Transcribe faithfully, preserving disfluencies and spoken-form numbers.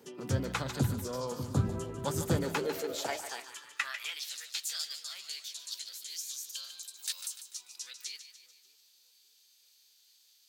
Und deine Tochter sind's auch. Was ist deine Wille für ein Scheißtag? Na ehrlich, für eine Pizza und einen iMac. Ich will das nächstes dran. Boah, Red Beat.